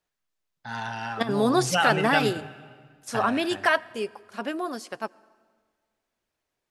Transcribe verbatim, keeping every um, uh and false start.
ああ、なものしもうザ・アかメリない、カン。そう、アメリはいはい。カっていう食べ物しか多分